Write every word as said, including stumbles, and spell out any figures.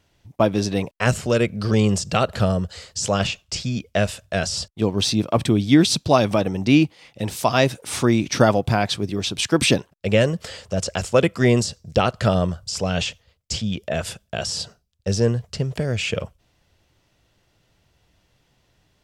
by visiting athleticgreens.com slash TFS. You'll receive up to a year's supply of vitamin D and five free travel packs with your subscription. Again, that's athleticgreens.com slash TFS, as in Tim Ferriss Show.